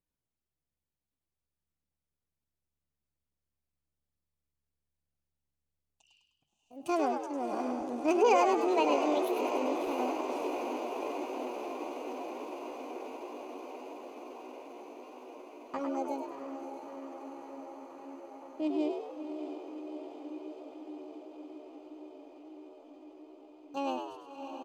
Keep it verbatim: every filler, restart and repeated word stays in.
Tamam, tamam anladım. Anladım ben ne demek istediğini. Tamam. Anladım. Hı hı. Evet.